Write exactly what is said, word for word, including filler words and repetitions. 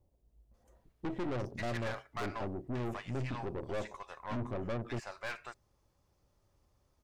Es el hermano del fallecido músico de rock Luis Alberto